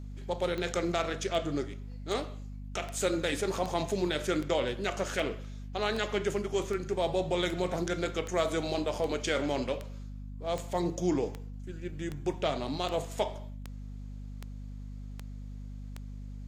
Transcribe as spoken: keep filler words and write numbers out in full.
ba pare nekk ndar ci àdduna gi ah kat seen ndey seen xam-xam fu mu nekk seen doole ñàkk a xel xanaa ñàkk a jëfandikoo Serigne Touba boobu ba léegi moo tax ngeen nekk troisième monde xaw ma tiers monde waa fankulo fii di buttaana motherfuck